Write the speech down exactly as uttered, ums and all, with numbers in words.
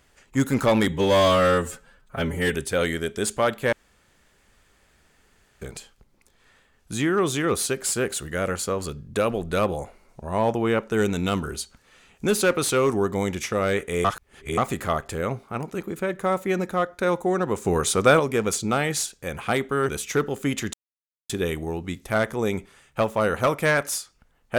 You can call me Blarv. I'm here to tell you that this podcast... zero zero six six, we got ourselves a double-double. We're all the way up there in the numbers. In this episode, we're going to try a coffee cocktail. I don't think we've had coffee in the cocktail corner before, so that'll give us nice and hyper. This triple feature today, we'll be tackling Hellfire Hellcats,